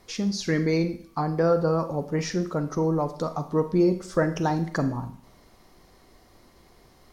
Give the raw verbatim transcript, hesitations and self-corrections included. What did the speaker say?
Operations remain under the operational control of the appropriate frontline command.